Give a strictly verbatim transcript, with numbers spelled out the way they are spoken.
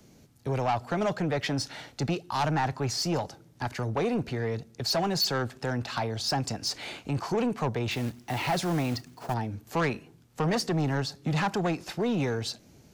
It would allow criminal convictions to be automatically sealed after a waiting period if someone has served their entire sentence, including probation, and has remained crime-free. For misdemeanors, you'd have to wait three years